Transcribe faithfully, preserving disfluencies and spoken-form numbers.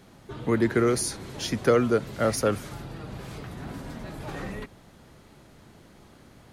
Ridiculous, she told herself.